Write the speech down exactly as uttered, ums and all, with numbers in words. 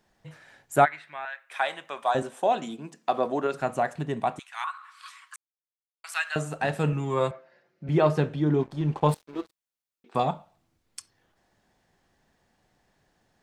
sage ich mal, keine Beweise vorliegend, aber wo du das gerade sagst mit dem Vatikan, es kann sein, dass es einfach nur wie aus der Biologie ein Kosten-Nutzen war.